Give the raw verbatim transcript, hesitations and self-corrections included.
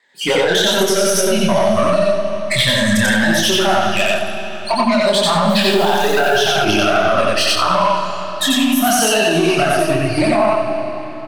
یادداشت از فرستادی آنها که از اینترنت جدا میکرد. اما یادداشت تمام شد و هفته بعدش هم بیشتر داشت. اما توی این فاصله دیگه وقتی به دیگه ما